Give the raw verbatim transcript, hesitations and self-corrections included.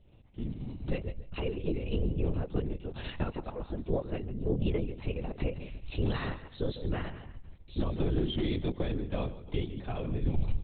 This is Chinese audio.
对对对，还有一些原因，因为他做女主，然后他找了很多很牛逼的乐配给他配，秦岚、佘诗曼。然后都是属于都快回到电影咖的那种。